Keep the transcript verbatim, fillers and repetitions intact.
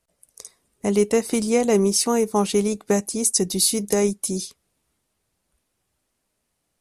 Elle est affiliée à la Mission évangélique baptiste du Sud d'Haïti.